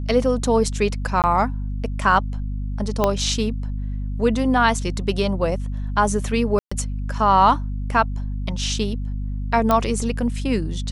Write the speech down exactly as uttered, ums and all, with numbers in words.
a little toy street car, a cup, and a toy sheep would do nicely to begin with, as the three words car, cup, and sheep are not easily confused.